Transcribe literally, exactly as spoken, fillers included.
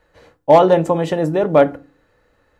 All the information is there, but